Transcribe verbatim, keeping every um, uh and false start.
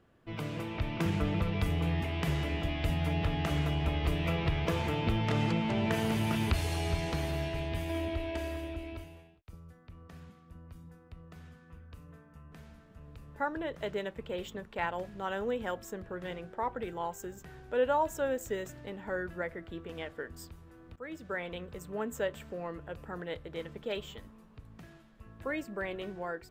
Permanent identification of cattle not only helps in preventing property losses, but it also assists in herd record-keeping efforts. Freeze branding is one such form of permanent identification. Freeze branding works